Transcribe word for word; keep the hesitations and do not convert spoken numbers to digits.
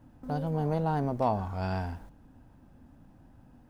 แล้วทำไมไม่ไลน์มาบอกอ่ะ